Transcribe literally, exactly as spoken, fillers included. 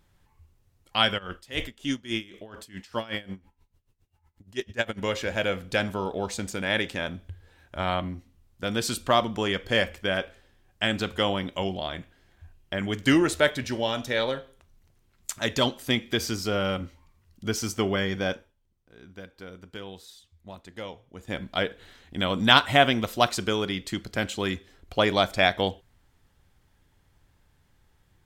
either take a Q B or to try and get Devin Bush ahead of Denver or Cincinnati can, um, then this is probably a pick that ends up going O-line. And with due respect to Jawaan Taylor, I don't think this is a this is the way that that uh, the Bills want to go with him. I, you know, not having the flexibility to potentially play left tackle.